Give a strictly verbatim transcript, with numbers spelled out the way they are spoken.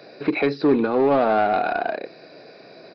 في تحسه ان هو